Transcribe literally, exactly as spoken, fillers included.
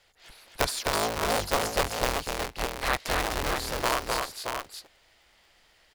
The strongholds of the faith get back to the lost thoughts.